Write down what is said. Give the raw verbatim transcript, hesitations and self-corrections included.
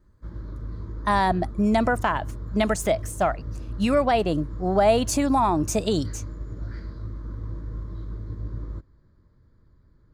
Um, number five, number six, sorry. You were waiting way too long to eat.